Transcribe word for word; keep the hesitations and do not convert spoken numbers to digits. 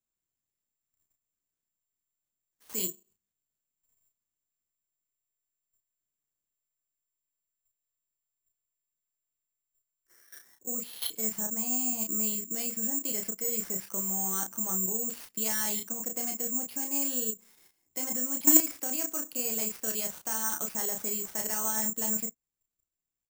Sí. Uy, esa me, me, me hizo sentir eso que dices, como, a- como angustia y como que te metes mucho en el, te metes mucho en la historia porque la historia está, o sea, la serie está grabada en plano